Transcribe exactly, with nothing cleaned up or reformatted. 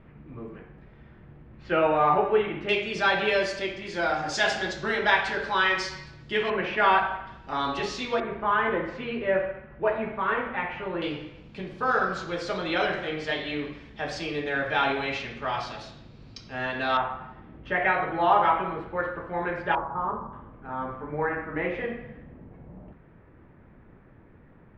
movement. So uh, hopefully you can take these ideas, take these uh, assessments, bring them back to your clients, give them a shot, um, just see what you find and see if what you find actually confirms with some of the other things that you have seen in their evaluation process. And uh, check out the blog, optimum sports performance dot com, um, for more information.